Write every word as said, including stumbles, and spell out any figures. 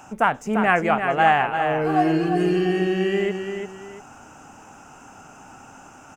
จัดที่ Marriott แล้วแหละ